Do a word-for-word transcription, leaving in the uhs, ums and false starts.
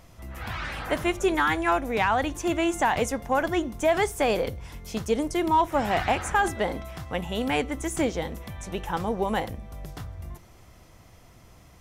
The fifty-nine-year-old reality T V star is reportedly devastated she didn't do more for her ex-husband when he made the decision to become a woman.